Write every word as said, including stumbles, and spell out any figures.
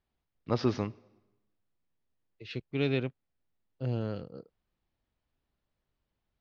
Nasılsın? Teşekkür ederim. Ee,